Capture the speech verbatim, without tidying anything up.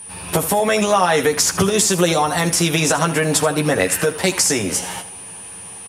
Performing live exclusively on M T V's one hundred twenty minutes, the Pixies.